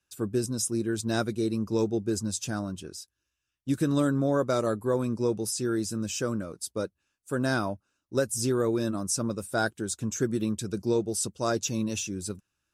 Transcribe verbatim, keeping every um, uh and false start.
for business leaders navigating global business challenges. You can learn more about our Growing Global series in the show notes, but for now, let's zero in on some of the factors contributing to the global supply chain issues of